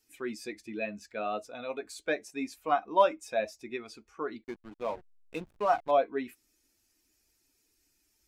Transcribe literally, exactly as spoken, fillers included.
three sixty lens guards, and I'd expect these flat light tests to give us a pretty good result. In flat light reflex,